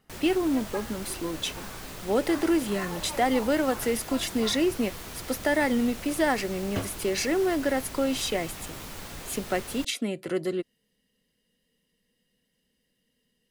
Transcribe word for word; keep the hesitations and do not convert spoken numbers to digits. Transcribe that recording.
В первом удобном случае. Вот и друзья мечтали вырваться из скучной жизни с пасторальными пейзажами в недостижимое городское счастье. Симпатичные и трудолюбивые.